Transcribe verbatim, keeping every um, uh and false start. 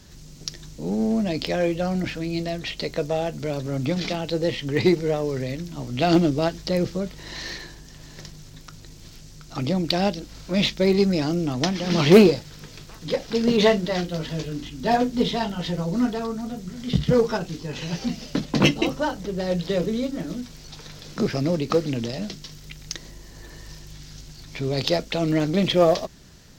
Oh, and I carried on swinging out stick about, brother. I jumped out of this grave I was in. I was down about two foot. I jumped out, went spailing me on, and I went down, I was here. Get the wee head down, I said, and down this hand, I said, I want to down another bloody stroke at it, I said. I clapped the bad devil, you know. Of course, I know they couldn't have done. So I kept on wrangling, so I,